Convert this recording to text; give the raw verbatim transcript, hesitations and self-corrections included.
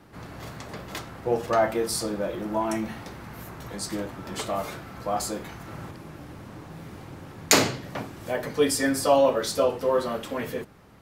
both brackets so that your line is good with your stock plastic. That completes the install of our stealth doors on a twenty fifteen